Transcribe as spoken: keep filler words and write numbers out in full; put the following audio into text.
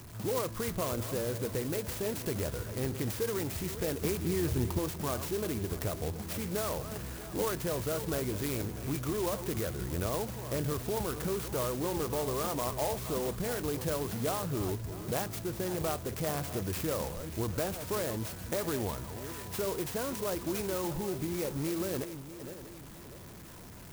Laura Prepon says that they make sense together, and considering she spent eight years in close proximity to the couple, she'd know. Laura tells Us Magazine, "We grew up together, you know?" And her former co-star Wilmer Valderrama also apparently tells Yahoo, "That's the thing about the cast of the show. We're best friends, everyone." So it sounds like we know who'll be at Nilin